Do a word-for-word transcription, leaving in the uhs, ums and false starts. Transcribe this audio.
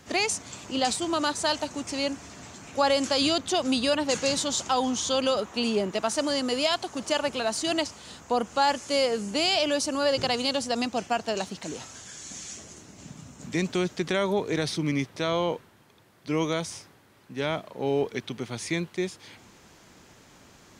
tres y la suma más alta, escuche bien, cuarenta y ocho millones de pesos a un solo cliente. Pasemos de inmediato a escuchar declaraciones por parte del O S nueve de Carabineros y también por parte de la Fiscalía. Dentro de este trago era suministrado drogas ya o estupefacientes